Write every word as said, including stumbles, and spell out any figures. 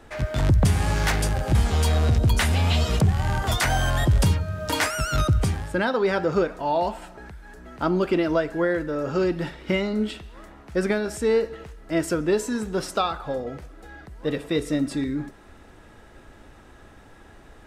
So now that we have the hood off, I'm looking at like where the hood hinge is gonna sit. And so this is the stock hole that it fits into.